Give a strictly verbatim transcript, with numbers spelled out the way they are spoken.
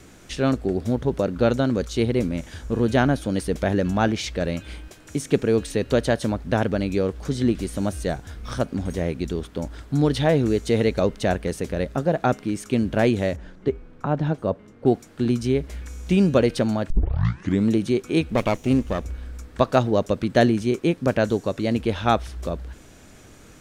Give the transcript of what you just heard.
मिश्रण को होठों पर, गर्दन व चेहरे में रोजाना सोने से पहले मालिश करें। इसके प्रयोग से त्वचा चमकदार बनेगी और खुजली की समस्या ख़त्म हो जाएगी। दोस्तों, मुरझाए हुए चेहरे का उपचार कैसे करें? अगर आपकी स्किन ड्राई है तो आधा कप कोक लीजिए, तीन बड़े चम्मच क्रीम लीजिए, एक बटा तीन कप पका हुआ पपीता लीजिए, एक बटा दो कप यानी कि हाफ कप